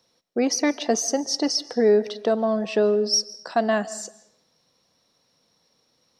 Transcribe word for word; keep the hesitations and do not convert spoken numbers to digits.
Research has since disproved Domengeaux's connasse.